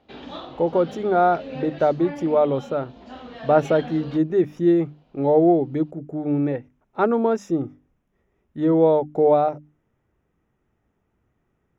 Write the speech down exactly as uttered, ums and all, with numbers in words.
Kokocinga beta beti walosa basaki jede fie ngowo be kukunne anomosi yewo kowa